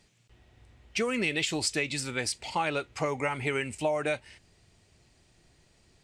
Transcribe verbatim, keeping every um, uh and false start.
During the initial stages of this pilot program here in Florida,